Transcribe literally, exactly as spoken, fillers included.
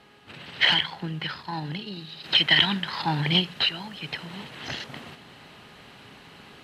فرخنده خانه ای که در آن خانه جای توست.